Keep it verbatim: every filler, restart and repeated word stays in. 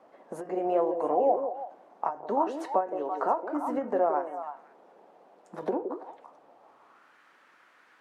Загремел гром, а дождь полил, как из ведра. Вдруг